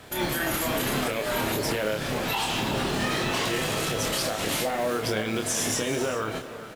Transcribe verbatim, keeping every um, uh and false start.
Just gotta get some stocking flowers, and it's the same as ever.